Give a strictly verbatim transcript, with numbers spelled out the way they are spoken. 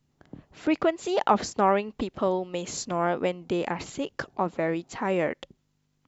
frequency of snoring People may snore when they are sick or very tired